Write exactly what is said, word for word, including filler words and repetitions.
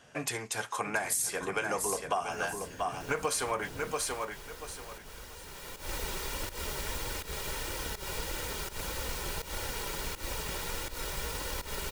interconnessi a livello globale. Noi possiamo ri- noi possiamo ri- noi possiamo ri-